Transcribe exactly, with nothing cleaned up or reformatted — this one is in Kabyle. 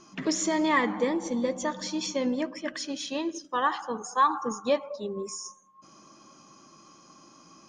Ussan iɛeddan tella d taqcict am yakk tiqcicin, tefṛeḥ, teḍṣa, tezga deg imi-s.